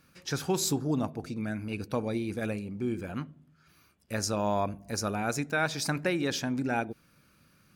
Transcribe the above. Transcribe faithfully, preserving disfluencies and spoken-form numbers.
És ez hosszú hónapokig ment még a tavalyi év elején bőven, ez a, ez a lázítás, és nem teljesen világos,